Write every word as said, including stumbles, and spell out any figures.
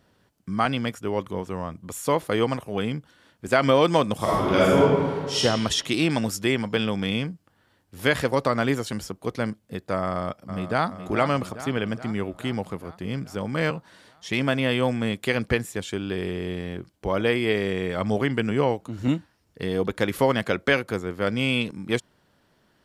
money makes the world goes around. בסוף, היום אנחנו רואים, וזה היה מאוד מאוד נוכח, שהמשקיעים המוסדיים הבינלאומיים, וחברות האנליזה שמספקות להם את המידע, כולם היום מחפשים אלמנטים ירוקים או חברתיים. זה אומר שאם אני היום קרן פנסיה של פועלי המורים בניו יורק, או בקליפורניה, קלפר כזה, ואני, יש